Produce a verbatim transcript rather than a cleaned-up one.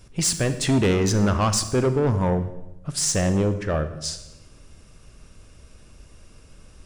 He spent two days in the hospitable home of Samuel Jarvis.